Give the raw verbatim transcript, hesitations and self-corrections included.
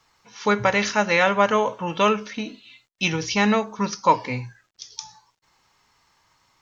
Fue pareja de Álvaro Rudolphy y Luciano Cruz-Coke.